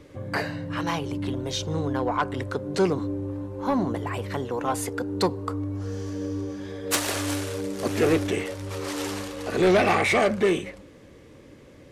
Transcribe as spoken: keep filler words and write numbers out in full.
عمايلك المجنونة وعقلك الظلم هم اللي هيخلوا راسك تطق. قلت بنتي اغلي لها العصاية دي.